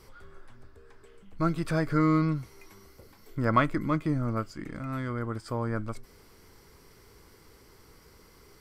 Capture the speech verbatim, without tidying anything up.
Monkey Tycoon. Yeah, Monkey, Monkey, oh, let's see. Uh, you'll be able to solve, yeah, that's